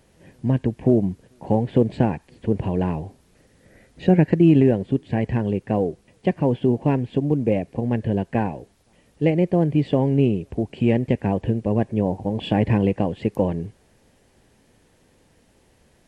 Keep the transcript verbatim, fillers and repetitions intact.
มาตุภูมิของชนชาติชนเผ่าลาวสารคดีเรื่องสุดสายทางเลเก่าจะเข้าสู่ความสมบูรณ์แบบของมันเทอละก้าวและในตอนที่สองนี้ผู้เขียนจะกล่าวถึงประวัติย่อของสายทางเลเก่าเสียก่อน